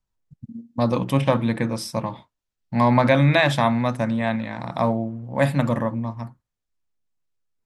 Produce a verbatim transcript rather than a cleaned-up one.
ما دقتوش قبل كده الصراحة. ما ما جالناش عامة يعني، او احنا جربناها.